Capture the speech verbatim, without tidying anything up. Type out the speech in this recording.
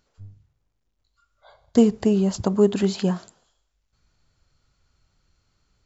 ты ты я с тобой друзья